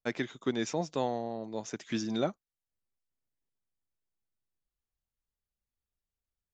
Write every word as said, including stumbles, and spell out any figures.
as quelques connaissances dans, dans cette cuisine-là?